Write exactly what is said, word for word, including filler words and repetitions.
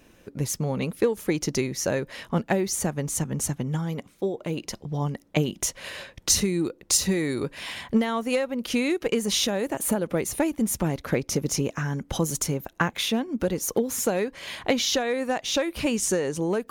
this morning, feel free to do so on oh seven seven seven nine four eight one eight two two. Now, The Urban Cube is a show that celebrates faith-inspired creativity and positive action, but it's also a show that showcases local